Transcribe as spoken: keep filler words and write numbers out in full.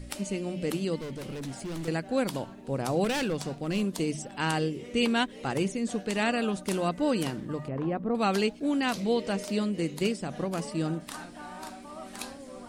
en un periodo de revisión del acuerdo. Por ahora, los oponentes al tema parecen superar a los que lo apoyan, lo que haría probable una votación de desaprobación